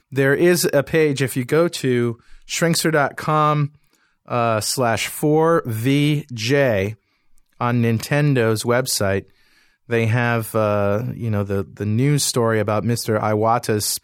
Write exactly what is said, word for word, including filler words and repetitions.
there is a page if you go to shrinkster dot com uh, slash four V J on Nintendo's website. They have uh, you know the the news story about Mister Iwata's